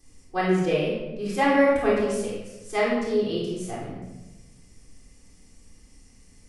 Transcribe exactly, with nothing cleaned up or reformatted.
Wednesday, December twenty-sixth, seventeen eighty-seven.